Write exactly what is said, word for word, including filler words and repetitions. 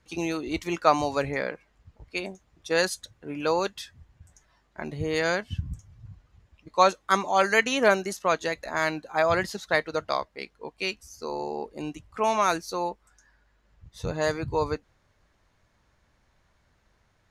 you it will come over here. Okay, just reload, and here, because I'm already run this project and I already subscribed to the topic. Okay, so in the Chrome also, so here we go with